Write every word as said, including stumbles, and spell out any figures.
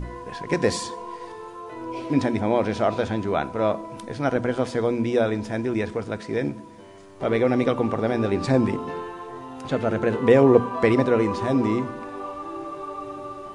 Aquest és un incendi famós, és Horta de Sant Joan, però és una represa el segon dia de l'incendi, el dia després de l'accident, per veure una mica el comportament de l'incendi. Veu el perímetre de l'incendi,